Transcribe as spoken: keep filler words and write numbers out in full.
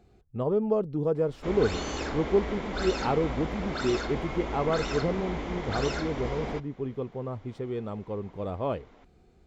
November দু হাজার ষোলোয় প্রকল্পটিকে আরও গতি দিতে এটিকে আবার প্রধানমন্ত্রী ভারতীয় জনৌষধি পরিকল্পনা হিসেবে নামকরণ করা হয়।